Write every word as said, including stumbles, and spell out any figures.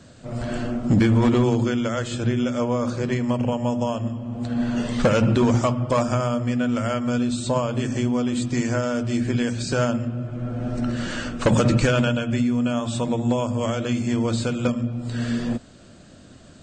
ببلوغ العشر الأواخر من رمضان فأدوا حقها من العمل الصالح والاجتهاد في الإحسان. فقد كان نبينا صلى الله عليه وسلم